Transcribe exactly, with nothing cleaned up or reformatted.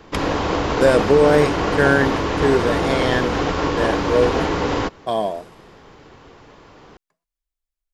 The boy turned to the hand that wrote all.